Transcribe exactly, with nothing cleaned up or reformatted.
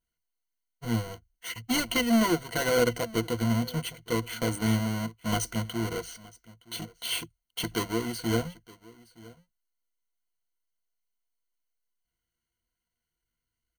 Hum. E aquele novo que a galera tá. Eu tô vendo muito no TikTok fazendo umas pinturas. Te, te, te pegou isso já? Te pegou isso já?